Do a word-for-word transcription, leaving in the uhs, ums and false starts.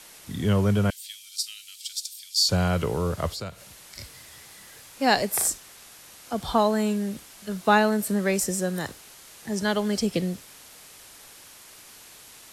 you know, Linda and I feel that it's not enough just to feel sad or upset. Yeah, it's appalling, the violence and the racism that has not only taken